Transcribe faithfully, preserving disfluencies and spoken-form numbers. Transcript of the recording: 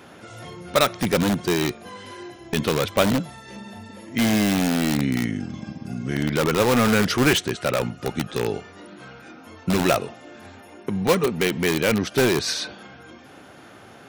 prácticamente en toda España y, y la verdad, bueno, en el sureste estará un poquito nublado. Bueno, me, me dirán ustedes,